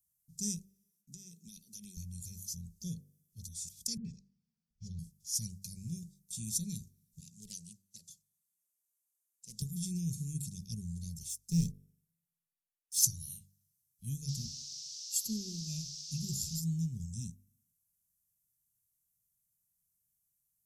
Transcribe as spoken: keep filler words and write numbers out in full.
で、で、まあ、ガリガリガリさんと私二人で、その山間の小さな、まあ、村に行ったと。で、独自の雰囲気のある村でして、したね、夕方、人がいるはずなのに、